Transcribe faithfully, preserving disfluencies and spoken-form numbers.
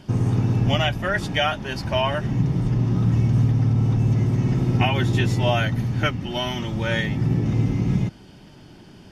When I first got this car, I was just like blown away